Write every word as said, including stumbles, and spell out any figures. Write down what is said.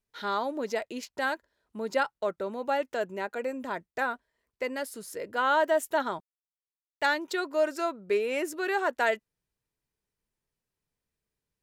हांव म्हज्या इश्टांक म्हज्या ऑटोमोबाईल तज्ञाकडेन धाडटां तेन्ना सुसेगाद आसतां हांव. तांच्यो गरजो बेस बऱ्यो हाताळटां.